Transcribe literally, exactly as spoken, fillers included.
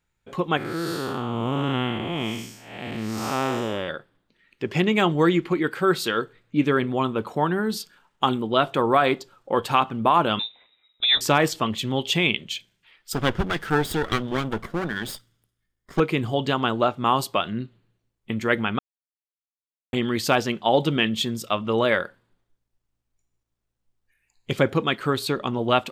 put my there. Depending on where you put your cursor, either in one of the corners, on the left or right, or top and bottom, your size function will change. So if I put my cursor on one of the corners, click and hold down my left mouse button, and drag my mouse, I am resizing all dimensions of the layer. If I put my cursor on the left